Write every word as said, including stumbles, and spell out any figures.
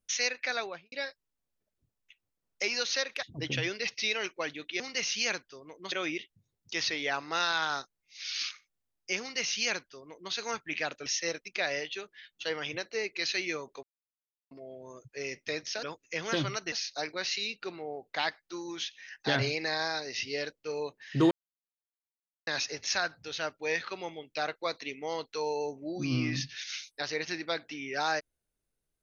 cerca a La Guajira, he ido cerca, de hecho Ok. hay un destino el cual yo quiero, es un desierto, no, no quiero ir, que se llama, es un desierto, no, no sé cómo explicarte, desértica de hecho, o sea, imagínate, qué sé yo, como eh, Texas, ¿no? Es una Sí, zona de algo así como cactus, ya. arena, desierto, Du- exacto, o sea, puedes como montar cuatrimoto, mm, buggies, hacer este tipo de actividades.